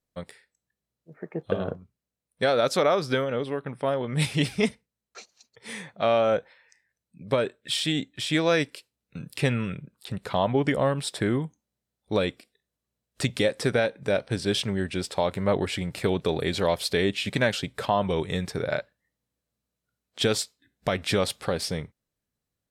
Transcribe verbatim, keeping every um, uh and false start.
Forget that. Um, yeah, that's what I was doing. It was working fine with me. uh, but she she like can can combo the arms too, like to get to that that position we were just talking about where she can kill with the laser off stage. She can actually combo into that just by just pressing